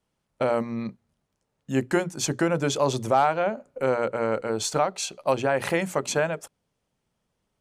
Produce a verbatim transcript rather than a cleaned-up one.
Um, je kunt, ze kunnen dus als het ware uh, uh, uh, straks, als jij geen vaccin hebt